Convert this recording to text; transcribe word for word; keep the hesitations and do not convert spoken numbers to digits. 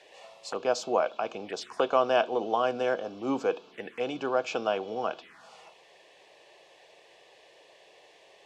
So guess what? I can just click on that little line there and move it in any direction I want.